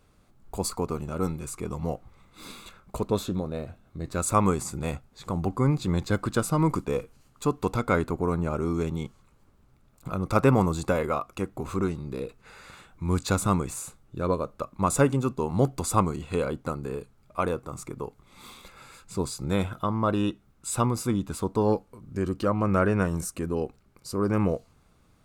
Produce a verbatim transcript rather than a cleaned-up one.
越すことになるんですけども、今年もねめちゃ寒いっすね。しかも僕ん家めちゃくちゃ寒くて、ちょっと高いところにある上にあの建物自体が結構古いんでむちゃ寒いっす。やばかった。まあ最近ちょっともっと寒い部屋行ったんであれやったんですけど、そうっすね、あんまり寒すぎて外出る気あんま慣れないんですけど、それでも